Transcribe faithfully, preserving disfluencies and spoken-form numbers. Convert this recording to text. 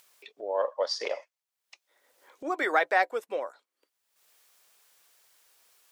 or, or sale. We'll be right back with more.